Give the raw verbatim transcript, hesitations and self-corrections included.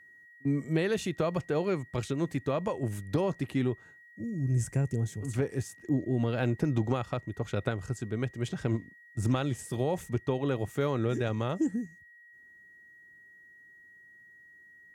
מאלה שהיא טועה בתיאוריה ופרשנות היא טועה בעובדות, היא כאילו... הוא נזכרתי משהו. והוא מראה, אני אתן דוגמה אחת מתוך שעתיים וחצי, באמת, אם יש לכם זמן לשרוף בתור לרופא או אני לא יודע מה,